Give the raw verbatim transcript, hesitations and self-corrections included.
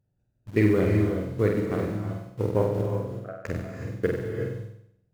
ddiwedd wedi cael ei o bobl ac yn byr.